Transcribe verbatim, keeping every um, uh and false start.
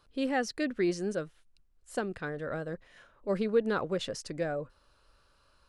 He has good reasons of some kind or other, or he would not wish us to go.